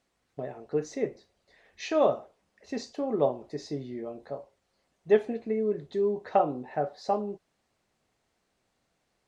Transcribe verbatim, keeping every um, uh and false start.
My uncle said. Sure, it is too long to see you, uncle. Definitely will do come have some